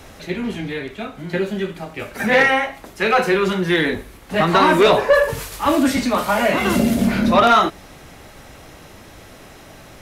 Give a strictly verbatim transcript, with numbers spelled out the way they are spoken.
재료를 준비해야겠죠? 음. 재료 손질부터 할게요. 네. 제가 재료 손질 네, 담당이고요. 아무도 씻지 마. 다 해. 저랑